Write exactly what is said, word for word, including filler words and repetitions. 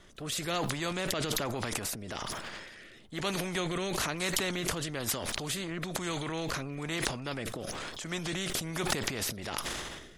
도시가 위험에 빠졌다고 밝혔습니다. 이번 공격으로 강해댐이 터지면서 도시 일부 구역으로 강물이 범람했고 주민들이 긴급 대피했습니다.